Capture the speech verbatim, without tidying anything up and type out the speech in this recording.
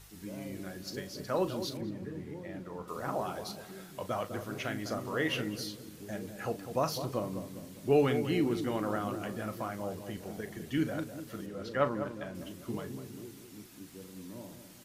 the United States intelligence community and or her allies about different Chinese operations and helped bust them, Guo Wenyi was going around identifying all the people that could do that for the U S government and who might